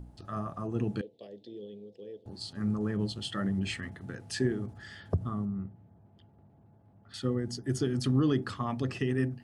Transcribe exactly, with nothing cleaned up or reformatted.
uh, a little bit by dealing with labels, and the labels are starting to shrink a bit too. Um, so it's it's a, it's a really complicated